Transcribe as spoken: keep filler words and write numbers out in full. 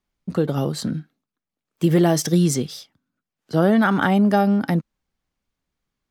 Dunkel draußen. Die Villa ist riesig. Säulen am Eingang, ein